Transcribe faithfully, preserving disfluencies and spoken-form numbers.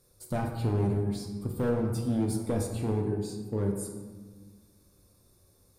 staff curators, preferring to use guest curators for its